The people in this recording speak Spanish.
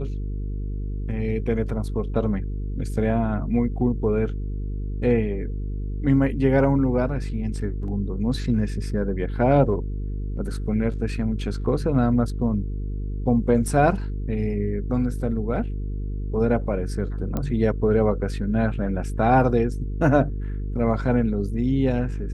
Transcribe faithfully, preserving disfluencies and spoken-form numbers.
eh, teletransportarme. Estaría muy cool poder eh, llegar a un lugar así en segundos, ¿no? Sin necesidad de viajar o, o de exponerte así a muchas cosas, nada más con, con pensar eh, dónde está el lugar, poder aparecerte, ¿no? Si ya podría vacacionar en las tardes, trabajar en los días.